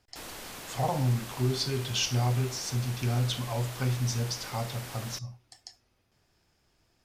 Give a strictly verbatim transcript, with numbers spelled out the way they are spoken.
Form und Größe des Schnabels sind ideal zum Aufbrechen selbst harter Panzer.